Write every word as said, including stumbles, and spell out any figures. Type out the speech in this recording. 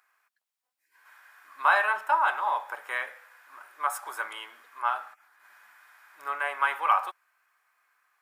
Ma in realtà no, perché... Ma, ma scusami, ma non hai mai volato?